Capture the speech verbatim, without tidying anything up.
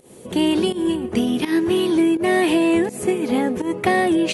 के लिए तेरा मिलना है उस रब का